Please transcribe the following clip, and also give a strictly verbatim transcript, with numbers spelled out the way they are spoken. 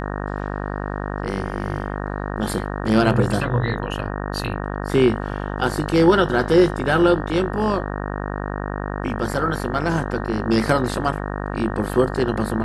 Eh, no sé, me van a apretar. Cualquier cosa, sí. Sí, así que bueno, traté de estirarla un tiempo y pasaron unas semanas hasta que me dejaron de llamar. Y por suerte no pasó más.